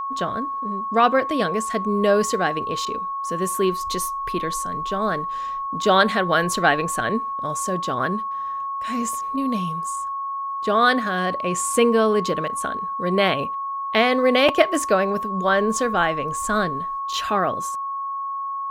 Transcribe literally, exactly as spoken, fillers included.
John. Robert, the youngest, had no surviving issue. So this leaves just Peter's son, John. John had one surviving son, also John. Guys, new names. John had a single legitimate son, Rene. And Rene kept this going with one surviving son, Charles.